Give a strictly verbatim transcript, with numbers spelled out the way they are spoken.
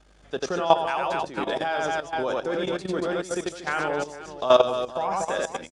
the Trinnov Altitude. It has, what, thirty-two or thirty-six channels of processing.